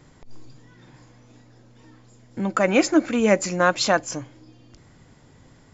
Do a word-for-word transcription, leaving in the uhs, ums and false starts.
ну конечно приятельно общаться